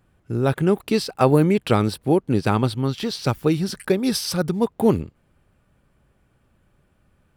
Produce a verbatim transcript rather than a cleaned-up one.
لکھنؤ کس عوٲمی ٹرانسپورٹ نظامس منٛز چھ صفٲیی ہنٛز کٔمی صدمہٕ كُن ۔